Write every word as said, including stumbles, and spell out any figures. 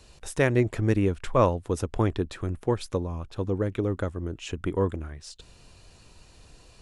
A standing committee of twelve was appointed to enforce the law till the regular government should be organized.